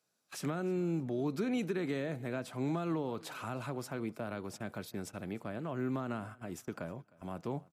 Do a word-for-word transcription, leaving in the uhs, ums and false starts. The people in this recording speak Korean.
하지만 모든 이들에게 내가 정말로 잘하고 살고 있다라고 생각할 수 있는 사람이 과연 얼마나 있을까요? 아마도